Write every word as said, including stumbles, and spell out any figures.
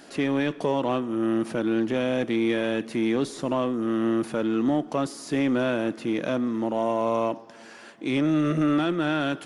وقرا فالجاريات يسرا فالمقسمات أمرا إنما